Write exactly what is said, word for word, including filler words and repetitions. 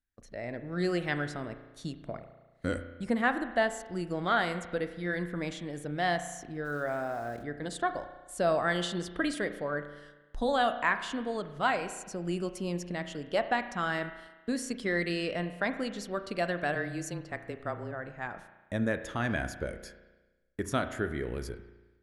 today, and it really hammers home a key point. Yeah. You can have the best legal minds, but if your information is a mess, you're uh, you're going to struggle. So our initiative is pretty straightforward. Pull out actionable advice so legal teams can actually get back time, boost security, and frankly, just work together better using tech they probably already have. And that time aspect, it's not trivial, is it?